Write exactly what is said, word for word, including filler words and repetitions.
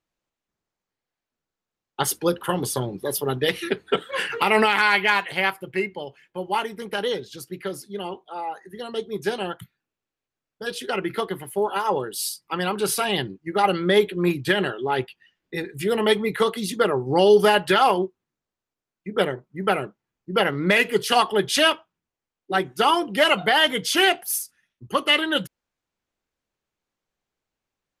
I split chromosomes. That's what I did. I don't know how I got half the people, but why do you think that is? Just because, you know, uh, if you're going to make me dinner, bitch, you got to be cooking for four hours. I mean, I'm just saying, you got to make me dinner. Like, if you're going to make me cookies, you better roll that dough. You better, you better, you better make a chocolate chip. Like, don't get a bag of chips and put that in the